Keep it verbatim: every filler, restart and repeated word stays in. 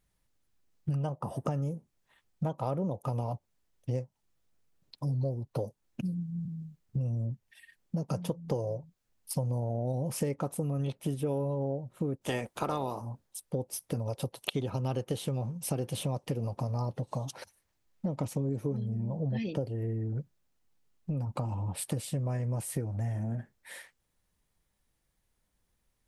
なんか他になんかあるのかなって思うと、うん、うん、なんかちょっと、その生活の日常風景からはスポーツっていうのがちょっと切り離れてしまう、されてしまってるのかなとか、なんかそういうふうに思はい。ったり、なんかしてしまいますよね。